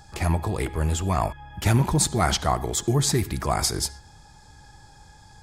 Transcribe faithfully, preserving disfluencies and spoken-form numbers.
chemical apron as well, chemical splash goggles or safety glasses,